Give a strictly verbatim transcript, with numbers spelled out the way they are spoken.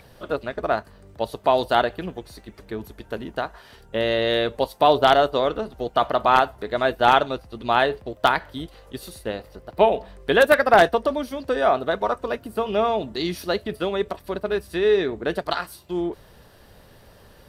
né, galera? Posso pausar aqui, não vou conseguir porque eu uso pita ali, tá? É, posso pausar as hordas, voltar pra base, pegar mais armas e tudo mais, voltar aqui e sucesso, tá bom? Beleza, galera? Então tamo junto aí, ó. Não vai embora com o likezão, não. Deixa o likezão aí pra fortalecer. Um grande abraço.